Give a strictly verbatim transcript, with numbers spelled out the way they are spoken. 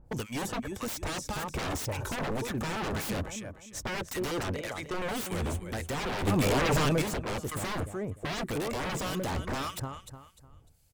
The Music Plus podcast and Call with your brand membership. Start today on Everything Newsworthy by downloading the Amazon Music Plus for free. Or go to amazon dot com.